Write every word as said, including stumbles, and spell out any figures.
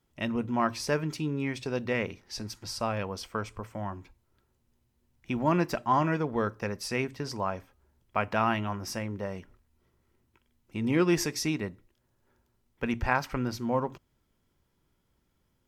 and would mark seventeen years to the day since Messiah was first performed. He wanted to honor the work that had saved his life by dying on the same day. He nearly succeeded, but he passed from this mortal